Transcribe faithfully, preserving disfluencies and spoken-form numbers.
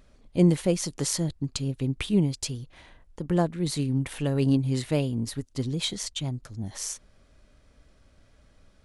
In the face of the certainty of impunity, the blood resumed flowing in his veins with delicious gentleness.